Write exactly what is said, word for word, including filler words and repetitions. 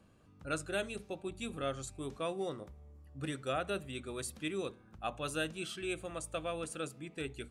разгромив по пути вражескую колонну. Бригада двигалась вперед, а позади шлейфом оставалась разбитая техника.